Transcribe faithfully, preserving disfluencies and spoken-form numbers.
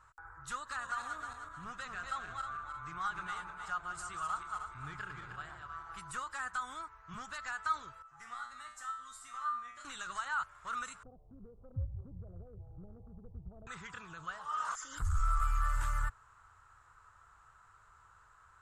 जो कहता हूँ मुंह पे कहता हूँ, दिमाग में चापलूसी वाला मीटर नहीं लगवाया। कि जो कहता हूँ मुंह पे कहता हूँ, दिमाग में चापलूसी वाला मीटर नहीं लगवाया। और मेरी तरक्की देखकर लोग खुद जल गए, मैंने किसी के पिछवाड़े में हीटर नहीं लगवाया।